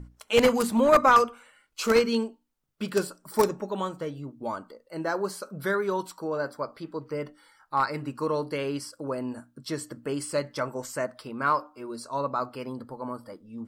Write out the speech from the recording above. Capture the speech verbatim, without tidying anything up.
And it was more about trading because for the Pokemon that you wanted. And that was very old school. That's what people did uh in the good old days when just the base set, jungle set came out. It was all about getting the Pokemon that you